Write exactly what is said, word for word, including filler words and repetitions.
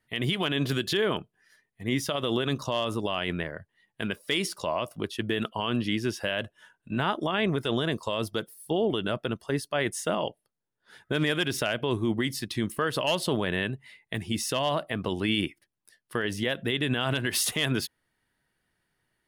And he went into the tomb, and he saw the linen cloths lying there, and the face cloth, which had been on Jesus' head, not lying with the linen cloths, but folded up in a place by itself. Then the other disciple who reached the tomb first also went in, and he saw and believed. For as yet they did not understand this.